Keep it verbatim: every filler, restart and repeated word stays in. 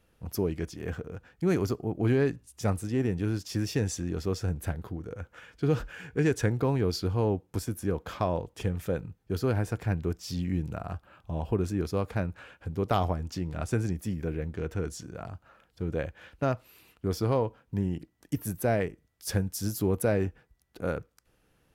做一个结合。因为有时候我我觉得讲直接一点，就是其实现实有时候是很残酷的，就说而且成功有时候不是只有靠天分，有时候还是要看很多机运啊、哦、或者是有时候要看很多大环境啊，甚至你自己的人格特质啊，对不对？那有时候你一直在很执着在呃